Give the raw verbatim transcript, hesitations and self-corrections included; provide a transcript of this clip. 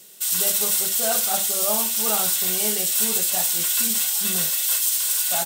Des professeurs passeront pour enseigner les cours de catéchisme.